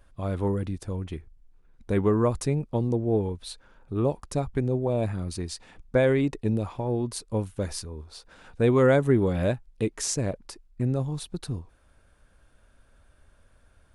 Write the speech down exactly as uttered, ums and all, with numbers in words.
I have already told you. They were rotting on the wharves, locked up in the warehouses, buried in the holds of vessels. They were everywhere except in the hospital.